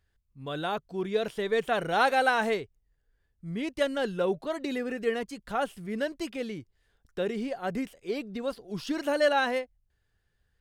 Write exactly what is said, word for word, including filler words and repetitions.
मला कुरिअर सेवेचा राग आला आहे. मी त्यांना लवकर डिलिव्हरी देण्याची खास विनंती केली, तरीही आधीच एक दिवस उशीर झालेला आहे!